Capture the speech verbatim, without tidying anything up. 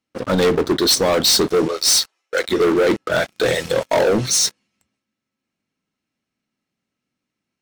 unable to dislodge Sevilla's regular right back Daniel Alves.